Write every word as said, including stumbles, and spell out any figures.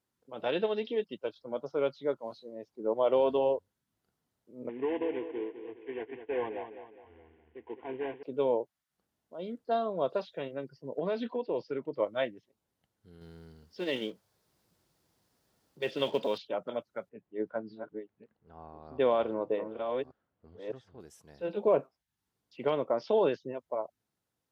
まあ、誰でもできるって言ったらちょっとまたそれは違うかもしれないですけど、まあ、労働、労働力を集約したような、結構感じなんですけど、まあ、インターンは確かになんかその同じことをすることはないですね。うん、常に別のことをして頭使ってっていう感じなくではあるので、面白そうですね。そういうところは違うのかな。そうですね、やっぱ